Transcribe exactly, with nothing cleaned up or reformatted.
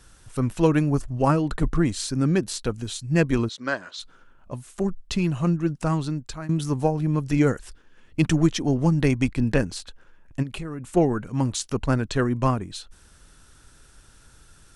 from floating with wild caprice in the midst of this nebulous mass of fourteen hundred thousand times the volume of the Earth, into which it will one day be condensed and carried forward amongst the planetary bodies.